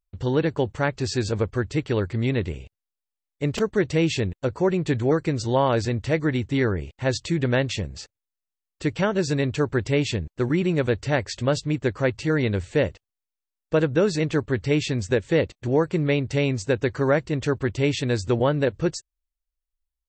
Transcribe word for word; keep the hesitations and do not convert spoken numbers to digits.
political practices of a particular community. Interpretation, according to Dworkin's law as integrity theory, has two dimensions. To count as an interpretation, the reading of a text must meet the criterion of fit. But of those interpretations that fit, Dworkin maintains that the correct interpretation is the one that puts